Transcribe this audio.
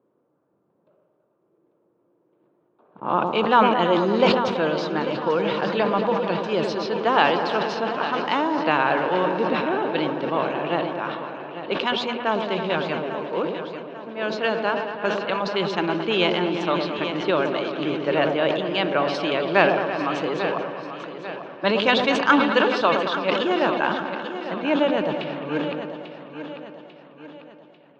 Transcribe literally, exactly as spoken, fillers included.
Ja, ibland är det lätt för oss människor att glömma bort att Jesus är där, trots att han är där och vi behöver inte vara rädda. Det kanske inte alltid är höga vågor som gör oss rädda. Fast jag måste erkänna att det är en sak som faktiskt gör mig lite rädd. Jag är ingen bra seglare, om man säger så. Men det kanske finns andra saker som jag är rädda. En del är rädda för